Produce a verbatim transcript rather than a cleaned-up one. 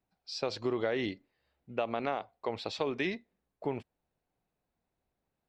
S'esgrogueí, demanà, com se sol dir, confessar.